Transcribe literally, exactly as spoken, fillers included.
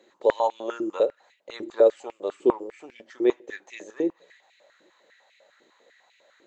pahalılığın da enflasyonun da sorumlusu hükümettir tezini